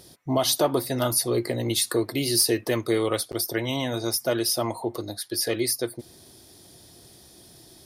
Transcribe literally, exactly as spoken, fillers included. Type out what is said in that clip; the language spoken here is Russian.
Масштабы финансово-экономического кризиса и темпы его распространения застали самых опытных специалистов.